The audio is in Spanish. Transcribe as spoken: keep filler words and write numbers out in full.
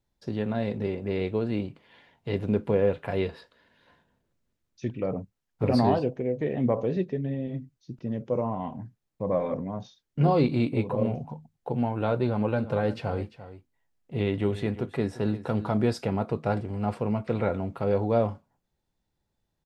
se llena de, de, de egos y es donde puede haber caídas. Sí, claro. Pero no, Entonces, yo creo que Mbappé sí tiene, sí tiene para, para dar más. no, y, y, y Jugador. como, como hablaba, digamos, la entrada de Xavi, eh, yo siento que es el, ca- un cambio de esquema total, de una forma que el Real nunca había jugado.